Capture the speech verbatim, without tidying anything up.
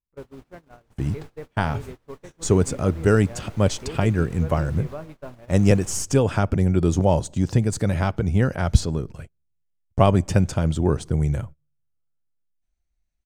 half. So it's a very t- much tighter environment, and yet it's still happening under those walls. Do you think it's going to happen here? Absolutely. Probably ten times worse than we know.